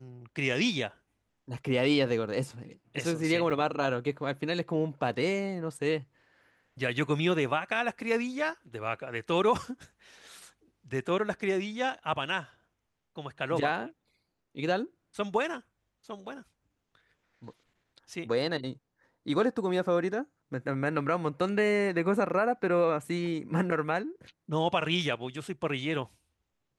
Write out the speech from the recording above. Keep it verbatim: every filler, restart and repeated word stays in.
criadilla. Las criadillas de cordero, eso, eh, eso Eso, sería como sí. lo más raro, que es como- al final es como un paté, no sé. Ya, yo he comido de vaca las criadillas, de vaca, de toro, de toro las criadillas, apaná, como escalopa. ¿Ya? ¿Y qué tal? Son buenas, son buenas. Bu- Sí. Buena. ¿Y, ¿y cuál es tu comida favorita? Me, me han nombrado un montón de, de cosas raras, pero así más normal. No, parrilla, pues yo soy parrillero.